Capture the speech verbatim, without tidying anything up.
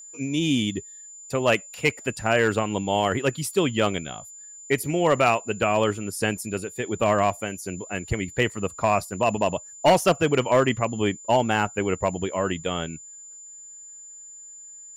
need to like kick the tires on Lamar. He, like he's still young enough. It's more about the dollars and the cents and does it fit with our offense and and can we pay for the cost and blah, blah, blah, blah. All stuff they would have already probably, all math they would have probably already done.